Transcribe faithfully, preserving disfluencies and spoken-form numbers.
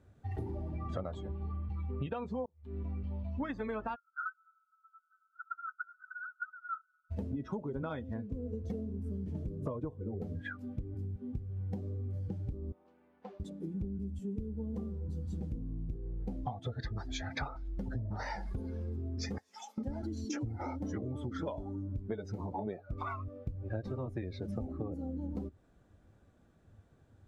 上大学，你当初为什么要搭？你出轨的那一天，早就毁了我的人生。帮我做个正版的学长，我跟你们现在穷啊，职工宿舍，为了蹭课方便。你还知道自己是蹭课的？